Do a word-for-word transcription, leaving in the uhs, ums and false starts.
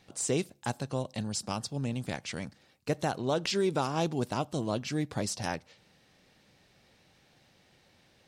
Safe, ethical, and responsible manufacturing. Get that luxury vibe without the luxury price tag.